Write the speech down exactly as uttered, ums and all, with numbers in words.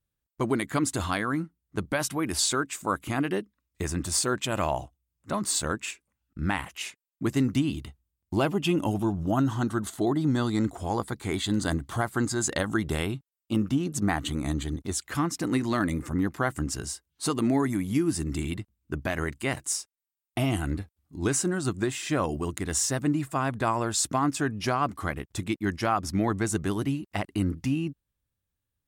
But when it comes to hiring, the best way to search for a candidate isn't to search at all. Don't search. Match with Indeed. Leveraging over one hundred forty million qualifications and preferences every day, Indeed's matching engine is constantly learning from your preferences. So the more you use Indeed, the better it gets. And listeners of this show will get a seventy-five dollars sponsored job credit to get your jobs more visibility at Indeed.